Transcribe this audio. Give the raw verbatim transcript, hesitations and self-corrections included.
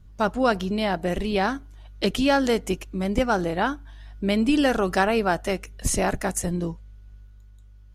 Papua Ginea Berria ekialdetik mendebaldera mendilerro garai batek zeharkatzen du.